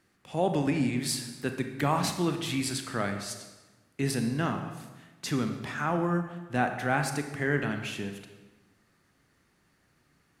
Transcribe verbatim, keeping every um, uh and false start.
Paul believes that the gospel of Jesus Christ is enough to empower that drastic paradigm shift